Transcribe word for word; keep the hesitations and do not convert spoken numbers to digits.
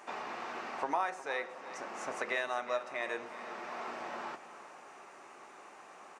For my sake, since again I'm left-handed,